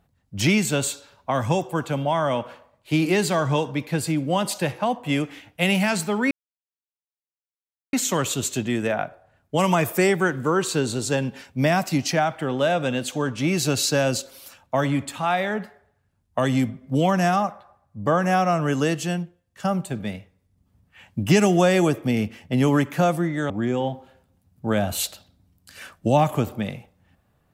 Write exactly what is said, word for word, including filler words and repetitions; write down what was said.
Jesus, our hope for tomorrow, He is our hope because He wants to help you, and He has the resources to do that. One of my favorite verses is in Matthew chapter eleven. It's where Jesus says, "Are you tired? Are you worn out, burnt out on religion? Come to me. Get away with me, and you'll recover your real rest. Walk with me.